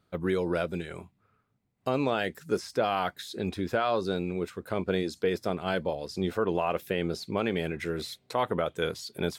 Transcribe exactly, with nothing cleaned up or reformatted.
of real revenue. Unlike the stocks in two thousand, which were companies based on eyeballs, and you've heard a lot of famous money managers talk about this, and it's